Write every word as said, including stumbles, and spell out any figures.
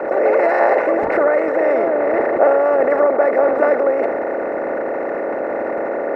Yeah, he's crazy. Uh, and everyone back home's ugly.